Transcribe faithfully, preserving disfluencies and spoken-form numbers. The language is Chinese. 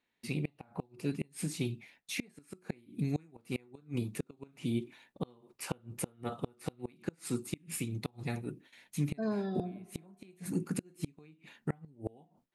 心里面打勾这件事情，确实是可以因为我今天问你这个问题而成真了，而成为一个实际的行动这样子。今天我也希望借这个这个机会让我